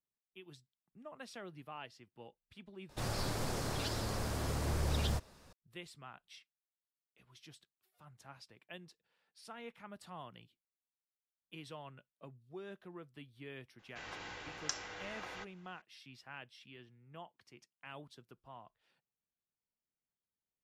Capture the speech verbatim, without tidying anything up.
it was not necessarily divisive, but people either... This match, it was just fantastic. And Saya Kamitani is on a Worker of the Year trajectory because every match she's had, she has knocked it out of the park.